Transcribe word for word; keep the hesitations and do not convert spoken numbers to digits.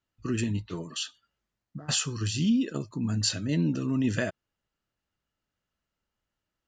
progenitors. Va sorgir al començament de l'univers.